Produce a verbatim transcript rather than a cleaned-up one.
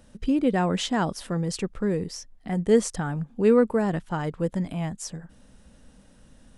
repeated our shouts for Mister Preuss, and this time we were gratified with an answer.